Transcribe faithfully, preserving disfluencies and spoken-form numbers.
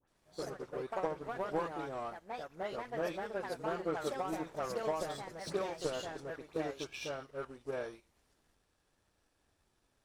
working on that make the members of Unitarian broaden skill set to make a Kiddush Hashem every day.